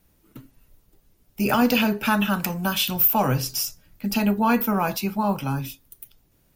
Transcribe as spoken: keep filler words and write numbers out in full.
The Idaho Panhandle National Forests contain a wide variety of wildlife.